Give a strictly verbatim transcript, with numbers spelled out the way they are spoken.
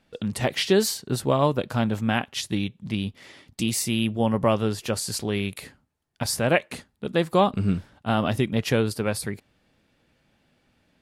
and textures as well that kind of match the the D C Warner Brothers Justice League aesthetic that they've got. Mm-hmm. Um, I think they chose the best three.